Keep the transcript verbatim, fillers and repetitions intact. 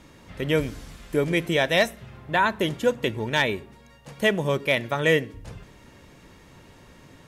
Thế nhưng tướng Mithidates đã tính trước tình huống này. Thêm một hồi kèn vang lên.